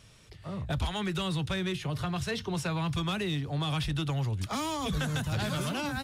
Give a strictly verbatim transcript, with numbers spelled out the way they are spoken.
Oh. Apparemment mes dents elles ont pas aimé, je suis rentré à Marseille, je commençais à avoir un peu mal et on m'a arraché deux dents aujourd'hui. Oh, ah, bah, voilà.